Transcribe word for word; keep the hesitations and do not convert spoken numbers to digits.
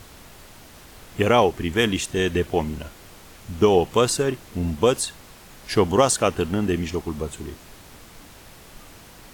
Era o priveliște de pomină. Două păsări, un băț și o broască atârnând de mijlocul bățului.